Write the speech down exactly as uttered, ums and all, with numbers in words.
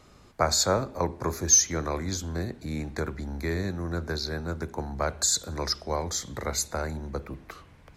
Passà al professionalisme i intervingué en una desena de combats en els quals restà imbatut.